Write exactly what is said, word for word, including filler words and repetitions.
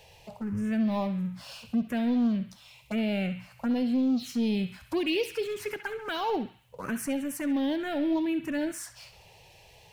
século dezenove. Então, é, quando a gente... Por isso que a gente fica tão mal. Assim, essa semana, um homem trans